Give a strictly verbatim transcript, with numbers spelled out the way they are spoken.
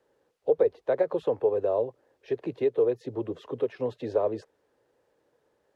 Opäť, tak ako som povedal, všetky tieto veci budú v skutočnosti závislé